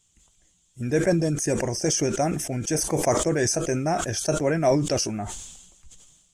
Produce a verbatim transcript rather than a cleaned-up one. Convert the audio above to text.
Independentzia prozesuetan funtsezko faktorea izaten da estatuaren ahultasuna.